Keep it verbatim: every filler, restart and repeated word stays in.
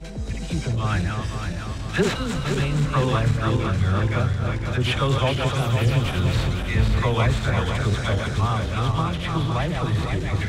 Keep in mind, this is the main pro-life group in America, which shows ultrasound images in pro-life, which goes back to mom. Those moms choose life for these people.